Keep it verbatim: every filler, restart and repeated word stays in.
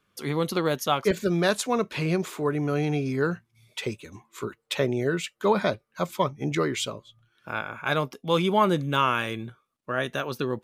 He went to the Red Sox. If the Mets want to pay him forty million dollars a year, take him for ten years. Go ahead. Have fun. Enjoy yourselves. Uh, I don't. Th- well, he wanted nine, right? That was the report.